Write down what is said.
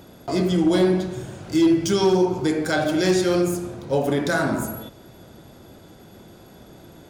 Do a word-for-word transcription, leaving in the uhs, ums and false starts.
If you went into the calculations of returns,